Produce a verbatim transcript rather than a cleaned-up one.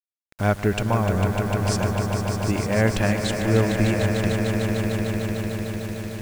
After tomorrow, the air tanks will be empty.